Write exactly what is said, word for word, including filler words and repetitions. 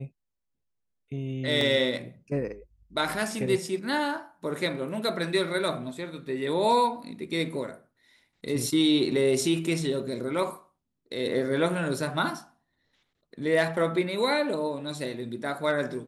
Y Eh, que, Bajás sin que decir nada, por ejemplo, nunca prendió el reloj, ¿no es cierto? Te llevó y te quiere cobrar. Eh, sí, si le decís, qué sé yo, que el reloj, eh, el reloj no lo usás más, le das propina igual o no sé, lo invitás a jugar al truco.